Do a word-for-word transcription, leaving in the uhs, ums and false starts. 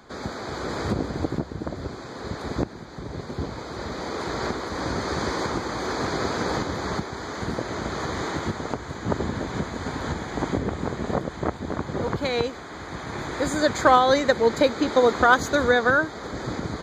Okay, this is a trolley that will take people across the river.